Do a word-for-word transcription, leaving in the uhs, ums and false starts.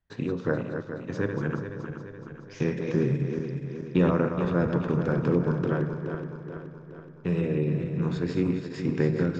Sí, o sea, ese es bueno. Este, y ahora, o sea, para preguntarte lo contrario, eh, no sé si, si tengas